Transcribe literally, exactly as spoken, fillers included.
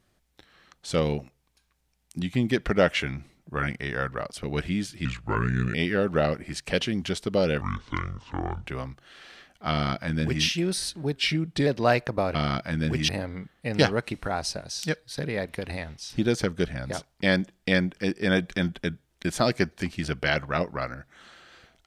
So you can get production running eight-yard routes, but what he's he's, he's running an eight-yard route. He's catching just about everything thrown to him. Uh, and then which you which you did like about him, uh, and then which him in yeah. the rookie process. Yep, said he had good hands. He does have good hands, yep. and and and and, it, and it, it's not like I think he's a bad route runner.